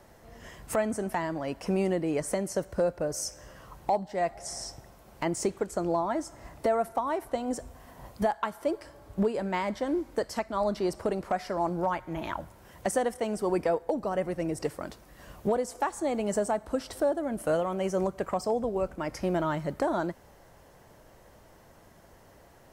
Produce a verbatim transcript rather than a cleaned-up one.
Friends and family, community, a sense of purpose, objects, and secrets and lies. There are five things that I think we imagine that technology is putting pressure on right now. A set of things where we go, oh God, everything is different. What is fascinating is as I pushed further and further on these and looked across all the work my team and I had done,